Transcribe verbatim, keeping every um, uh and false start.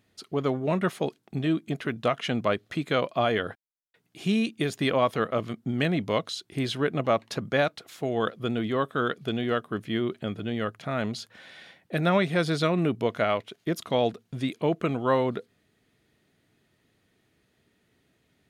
with a wonderful new introduction by Pico Iyer. He is the author of many books. He's written about Tibet for The New Yorker, The New York Review, and The New York Times. And now he has his own new book out. It's called The Open Road.